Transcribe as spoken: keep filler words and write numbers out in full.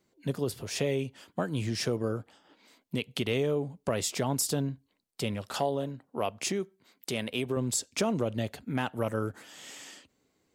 Nicholas Poche, Martin Huschober, Nick Gideo, Bryce Johnston, Daniel Cullen, Rob Chuk, Dan Abrams, John Rudnick, Matt Rutter,